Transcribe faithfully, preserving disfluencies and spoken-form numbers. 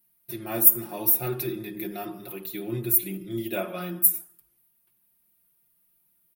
Die meisten Haushalte in den genannten Regionen des linken Niederrheins.